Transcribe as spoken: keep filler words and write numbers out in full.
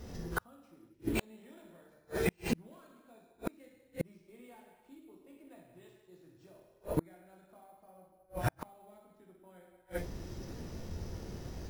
the country and the universe. One, because we get these idiotic people thinking that this is a joke. We got another call. Call, call welcome to the point.